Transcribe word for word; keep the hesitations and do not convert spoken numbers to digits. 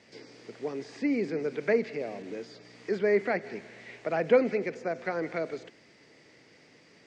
that one sees in the debate here on this is very frightening. But I don't think it's their prime purpose to